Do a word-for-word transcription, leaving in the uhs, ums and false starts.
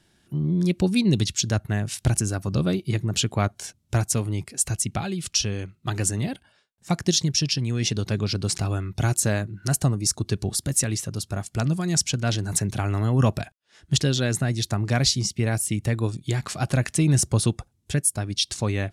nie powinny być przydatne w pracy zawodowej, jak na przykład pracownik stacji paliw czy magazynier, faktycznie przyczyniły się do tego, że dostałem pracę na stanowisku typu specjalista do spraw planowania sprzedaży na centralną Europę. Myślę, że znajdziesz tam garść inspiracji tego, jak w atrakcyjny sposób przedstawić Twoje